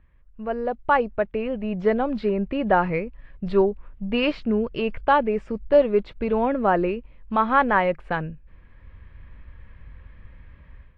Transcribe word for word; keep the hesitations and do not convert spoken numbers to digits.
ਵੱਲਭ ਭਾਈ ਪਟੇਲ ਦੀ ਜਨਮ ਜਯੰਤੀ ਦਾ ਹੈ, ਜੋ ਦੇਸ਼ ਨੂੰ ਏਕਤਾ ਦੇ ਸੂਤਰ ਵਿੱਚ ਪਿਰੋਣ ਵਾਲੇ ਮਹਾਨਾਇਕ ਸਨ।